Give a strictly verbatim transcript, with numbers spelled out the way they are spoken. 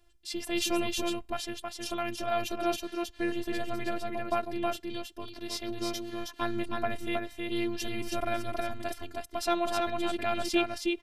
Si estáis solos, solo pases, pases solamente para vosotros, vosotros, pero si estáis en familia, vais a compartirlos por tres euros al mes, me parece un servicio realmente fantástico. Pasamos a la música, ahora sí, ahora sí.